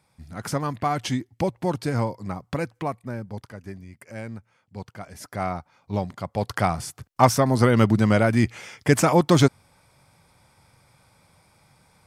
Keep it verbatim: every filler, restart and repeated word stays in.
Ak sa vám páči, podporte ho na predplatné bodka denník n bodka es ká lomka podcast. A samozrejme budeme radi, keď sa o to, že